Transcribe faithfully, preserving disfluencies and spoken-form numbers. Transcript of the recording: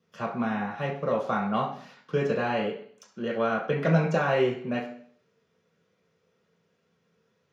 ครับมาให้พวกเราฟังเนาะเพื่อจะได้เรียกว่าเป็นกำลังใจนะ